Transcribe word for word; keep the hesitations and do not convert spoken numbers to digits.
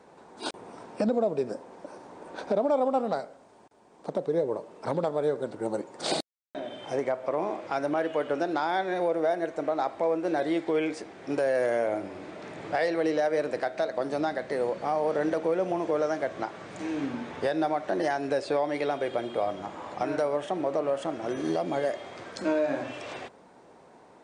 என்ன படம் அப்படின்னு, ரமணா ரமணா பார்த்தா பெரிய படம், ரமணா மாதிரியே உட்காந்துருக்கிற மாதிரி. அதுக்கப்புறம் அந்த மாதிரி போய்ட்டு வந்தேன். நான் ஒரு வேன் எடுத்தேன். அப்போ வந்து நிறைய கோயில் இந்த வயல்வெளியிலாவே இருந்த கட்டலை கொஞ்சம் தான் கட்டி, ஒரு ரெண்டு கோயிலோ மூணு கோயிலோ தான் கட்டினான். என்னை மட்டும் நீ அந்த சுவாமிக்கெல்லாம் போய் பண்ணிட்டு வரணும். அந்த வருஷம் முதல் வருஷம் நல்ல மழை.